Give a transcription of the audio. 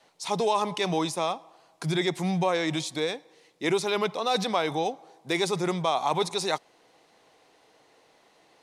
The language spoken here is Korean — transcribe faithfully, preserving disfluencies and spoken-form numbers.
사도와 함께 모이사 그들에게 분부하여 이르시되 예루살렘을 떠나지 말고 내게서 들은 바 아버지께서 약